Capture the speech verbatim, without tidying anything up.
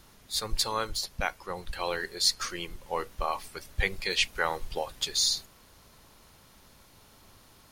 Sometimes the background color is cream or buff with pinkish brown blotches.